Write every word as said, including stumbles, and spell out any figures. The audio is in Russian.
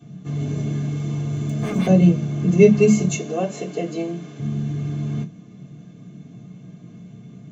две тысячи двадцать один